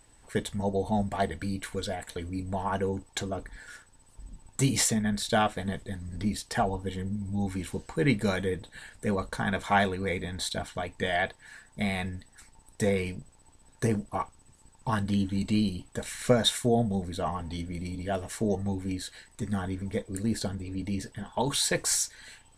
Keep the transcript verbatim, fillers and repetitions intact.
Fitz mobile home by the beach was actually remodeled to look decent and stuff, and it and these television movies were pretty good. It, they were kind of highly rated and stuff like that, and they they are on D V D. The first four movies are on D V D. The other four movies did not even get released on D V Ds, and all six